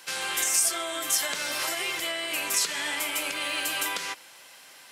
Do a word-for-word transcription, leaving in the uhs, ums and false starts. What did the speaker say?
ซ่อนเธอไว้ในใจ